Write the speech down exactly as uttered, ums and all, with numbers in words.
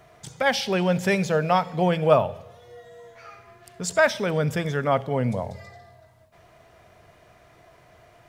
especially when things are not going well. Especially when things are not going well.